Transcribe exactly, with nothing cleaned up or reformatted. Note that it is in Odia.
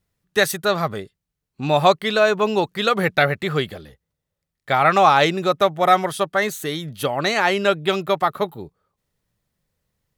ଅପ୍ରତ୍ୟାଶିତ ଭାବେ, ମହକିଲ ଏବଂ ଓକିଲ ଭେଟାଭେଟି ହୋଇଗଲେ, କାରଣ ଆଇନଗତ ପରାମର୍ଶ ପାଇଁ ସେଇ ଜଣେ ଆଇନଜ୍ଞଙ୍କ ପାଖକୁ